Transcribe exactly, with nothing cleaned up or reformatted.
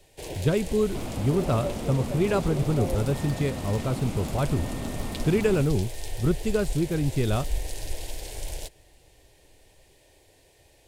జైపూర్ యువత తమ క్రీడా ప్రతిభను ప్రదర్శించే అవకాశంతో పాటు క్రీడలను వృత్తిగా స్వీకరించేలా